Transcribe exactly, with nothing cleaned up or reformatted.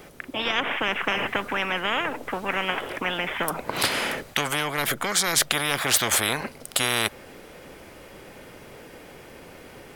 Γεια σου, ευχαριστώ που είμαι εδώ, που μπορώ να σας μιλήσω. Το βιογραφικό σας, κυρία Χριστοφή, και